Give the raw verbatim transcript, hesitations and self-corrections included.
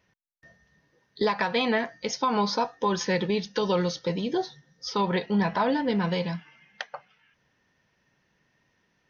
La cadena es famosa por servir todos los pedidos sobre una tabla de madera.